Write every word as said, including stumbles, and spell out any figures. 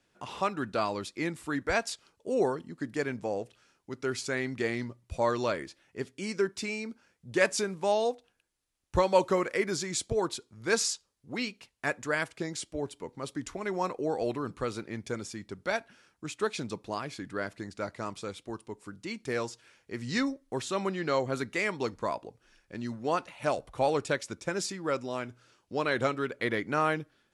one hundred dollars in free bets, or you could get involved with their same-game parlays. If either team gets involved, promo code A to Z Sports this week at DraftKings Sportsbook. Must be twenty-one or older and present in Tennessee to bet. Restrictions apply. See DraftKings.com slash sportsbook for details. If you or someone you know has a gambling problem and you want help, call or text the Tennessee Red Line, one eight hundred eight eight nine